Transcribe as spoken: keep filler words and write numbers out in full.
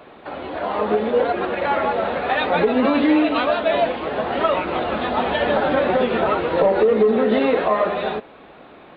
बिंदु जी, ओके बिंदु जी और